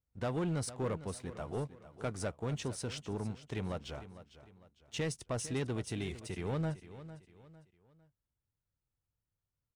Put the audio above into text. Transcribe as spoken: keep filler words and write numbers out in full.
довольно скоро после того, как закончился штурм Тремладжа. Часть последователей Ихтириона